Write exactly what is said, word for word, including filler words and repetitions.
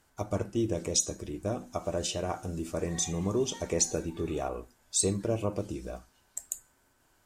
A partir d'aquesta crida apareixerà en diferents números aquesta editorial, sempre repetida.